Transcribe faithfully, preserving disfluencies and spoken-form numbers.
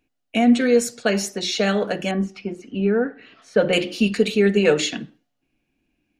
Andreas placed the shell against his ear so that he could hear the ocean.